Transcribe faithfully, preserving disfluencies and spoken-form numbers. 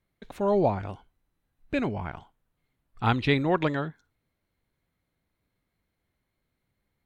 For a while. Been a while. I'm Jay Nordlinger.